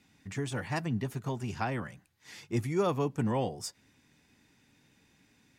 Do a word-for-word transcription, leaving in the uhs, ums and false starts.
Managers are having difficulty hiring. If you have open roles,